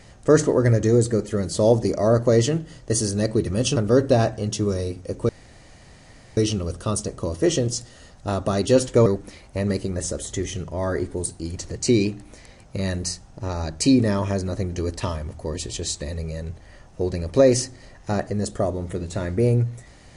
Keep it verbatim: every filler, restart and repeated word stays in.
First, what we're going to do is go through and solve the R equation. This is an equidimensional. Convert that into a equation with constant coefficients uh, by just going and making the substitution R equals e to the t. And uh, t now has nothing to do with time, of course. It's just standing in, holding a place uh, in this problem for the time being.